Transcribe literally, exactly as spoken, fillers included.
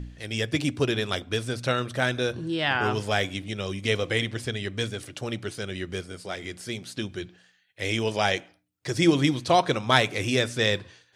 And he, I think he put it in like business terms, kind of. Yeah. Where it was like, if, you know, you gave up eighty percent of your business for twenty percent of your business. Like, it seems stupid. And he was like, because he was, he was talking to Mike and he had said,